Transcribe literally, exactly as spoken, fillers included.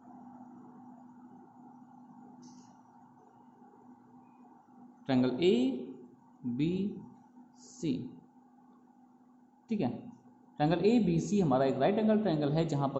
Triangle A B C, ठीक है। Triangle A B C हमारा एक राइट एंगल ट्रायंगल है जहां पर